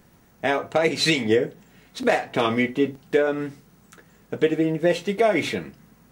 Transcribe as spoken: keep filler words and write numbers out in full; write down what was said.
outpacing you, it's about time you did um, a bit of an investigation.